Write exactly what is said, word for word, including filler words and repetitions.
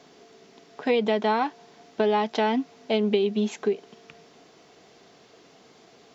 Kueh Dadar Belacan and Baby Squid